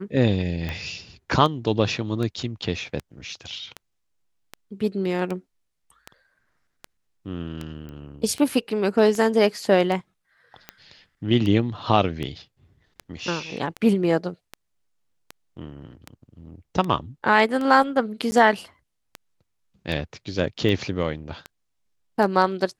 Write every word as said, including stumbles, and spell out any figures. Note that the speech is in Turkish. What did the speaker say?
Ee, kan dolaşımını kim keşfetmiştir? Bilmiyorum. Hmm, Hiçbir fikrim yok. O yüzden direkt söyle. William Harvey'miş. Ha, ya bilmiyordum. Hmm, tamam. Aydınlandım. Güzel. Evet, güzel, keyifli bir oyunda. Tamamdır.